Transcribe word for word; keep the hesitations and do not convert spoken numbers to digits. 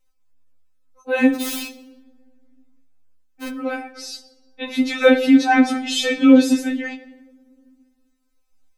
Clench and relax. If you do that a few times, what you should notice is that your